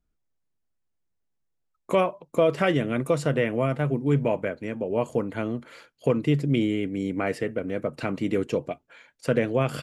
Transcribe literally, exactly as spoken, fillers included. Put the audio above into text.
ก็ก็ถ้าอย่างนั้นก็แสดงว่าถ้าคุณอุ้ยบอกแบบเนี้ยบอกว่าคนทั้งคนที่มีมี mindset แบบเนี้ยแบบทำทีเดียวจบอะแสดงว่า